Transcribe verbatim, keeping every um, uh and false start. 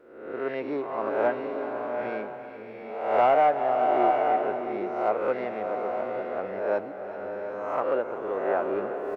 මේකේ මම කරන්නේ මේ ධාරාඥානයේ ප්‍රති අර්පණය මේ කරන්නේ අපල ප්‍රතිරෝධය අලුවෙන්